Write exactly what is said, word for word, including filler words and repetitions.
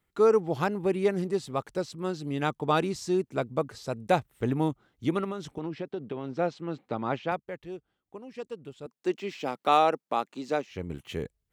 کٔر وُہن ؤرِین ہٕنٛدِس وقتس منٛز میٖنا کُماری سۭتۍ لگ بگ سداہ فِلمہٕ، یِمن منٛز کنۄہ شیتھ دُونزاہَس منٛز تماشا پٮ۪ٹھٕ کنۄہ شیتھ دُستتھَ چہِ شاہکار پاکیزہ شٲمِل چھےٚ۔